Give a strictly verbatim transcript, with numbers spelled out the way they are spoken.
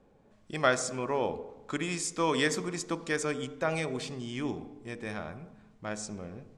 이 말씀으로 그리스도 예수 그리스도께서 이 땅에 오신 이유에 대한 말씀을